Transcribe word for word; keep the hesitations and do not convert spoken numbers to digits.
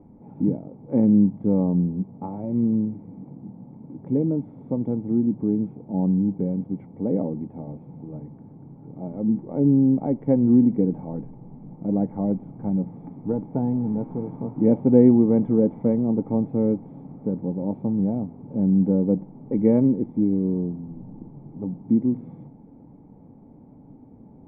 Yeah, and um, I'm Clemens sometimes really brings on new bands which play our guitars. Like I'm, I'm, I can really get it hard. I like hard kind of Red Fang and that sort of stuff. Yesterday we went to Red Fang on the concert. That was awesome, yeah. And uh, but again, if you the Beatles